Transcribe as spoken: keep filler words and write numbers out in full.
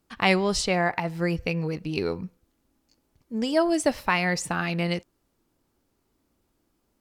I will share everything with you. Leo is a fire sign, and it's